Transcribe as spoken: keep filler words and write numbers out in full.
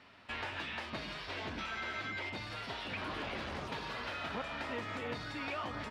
This is the ultimate.